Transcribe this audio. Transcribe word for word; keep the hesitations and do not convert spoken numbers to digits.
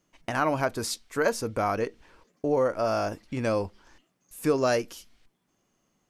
and I don't have to stress about it or, uh, you know, feel like